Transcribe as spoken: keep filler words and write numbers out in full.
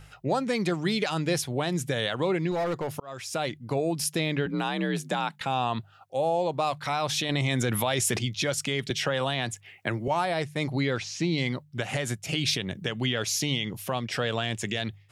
One thing to read on this Wednesday, I wrote a new article for our site, gold standard niners dot com, all about Kyle Shanahan's advice that he just gave to Trey Lance and why I think we are seeing the hesitation that we are seeing from Trey Lance. Again,